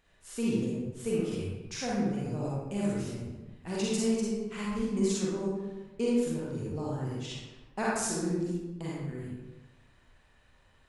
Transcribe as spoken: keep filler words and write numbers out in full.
Feeling, thinking, trembling about everything, agitated, happy, miserable, infinitely obliged, absolutely angry.